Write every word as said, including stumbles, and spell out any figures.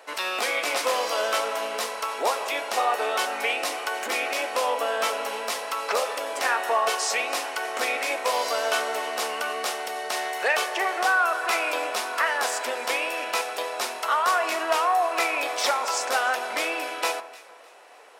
Pretty woman, won't you pardon me? Pretty woman, couldn't help but see. Pretty woman, that you're lovely as can be. Are you lonely just like me?